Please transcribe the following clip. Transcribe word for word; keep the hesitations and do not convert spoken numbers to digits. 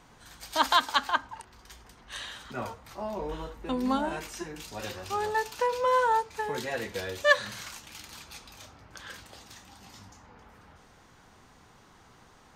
No. Oh, let the mata. Whatever. Oh, let the mata. Forget it, guys.